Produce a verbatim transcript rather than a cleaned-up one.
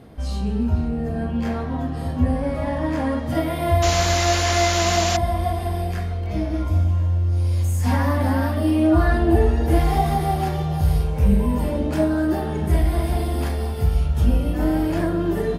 지금 너 내 앞에 사랑이 왔는데 그댄 떠날 때 기회 없는데